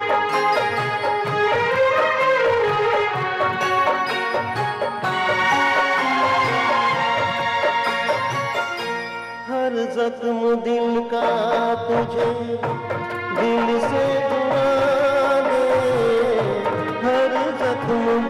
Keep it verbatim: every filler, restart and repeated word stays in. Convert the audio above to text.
हर जख्म दिल का तुझे दिल से दुआ दे, हर जख्म